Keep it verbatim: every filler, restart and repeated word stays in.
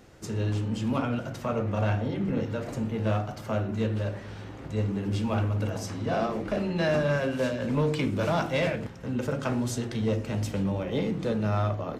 مجموعه من الاطفال البراعم اضافه الى اطفال ديال ديال المجموعه المدرسيه، وكان الموكب رائع. الفرقه الموسيقيه كانت في الموعد، انا